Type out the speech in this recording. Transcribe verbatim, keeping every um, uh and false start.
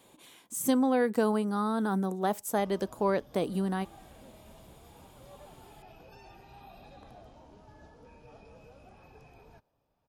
Similar going on on the left side of the court that you and I